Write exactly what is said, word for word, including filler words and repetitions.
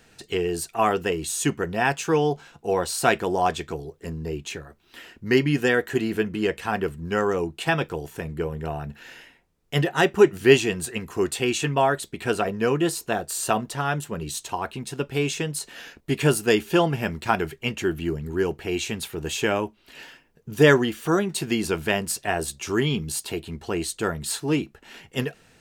is, are they supernatural or psychological in nature? Maybe there could even be a kind of neurochemical thing going on. And I put visions in quotation marks because I noticed that sometimes when he's talking to the patients, because they film him kind of interviewing real patients for the show, they're referring to these events as dreams taking place during sleep. And